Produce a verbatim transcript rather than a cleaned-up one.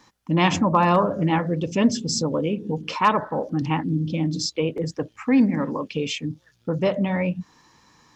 The National Bio and Agri Defense Facility will catapult Manhattan and Kansas State as the premier location for veterinary